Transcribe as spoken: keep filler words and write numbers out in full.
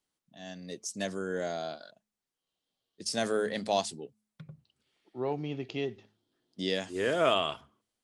and it's never uh, it's never impossible. Romy the Kid. Yeah. Yeah.